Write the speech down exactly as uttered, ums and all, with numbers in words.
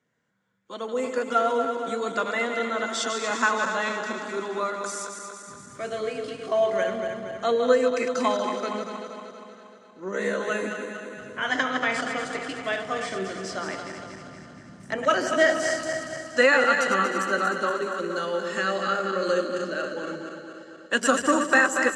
But a week ago, you were demanding that I show you how a dang computer works. For the leaky cauldron. A leaky cauldron. Really? How the hell am I supposed to keep my potions inside? And what is this? There are times that I don't even know how I related to that one. It's a fruit basket